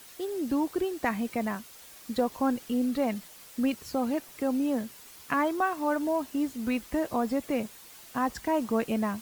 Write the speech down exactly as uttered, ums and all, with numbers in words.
ᱤᱧ ᱫᱩᱠ ᱨᱤᱧ ᱛᱟᱦᱮᱸ ᱠᱟᱱᱟ ᱡᱚᱠᱷᱚᱱ ᱤᱧᱨᱮᱱ ᱢᱤᱫ ᱥᱚᱦᱮᱫ ᱠᱟᱹᱢᱤᱭᱟᱹ ᱟᱭᱢᱟ ᱦᱚᱲᱢᱚ ᱦᱤᱸᱥ ᱵᱤᱨᱛᱷᱟᱹ ᱚᱡᱮᱛᱮ ᱟᱪᱠᱟᱭ ᱜᱚᱡ ᱮᱱᱟ ᱾